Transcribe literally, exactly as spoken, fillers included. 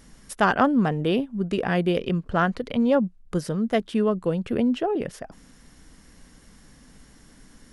Start on Monday with the idea implanted in your bosom that you are going to enjoy yourself.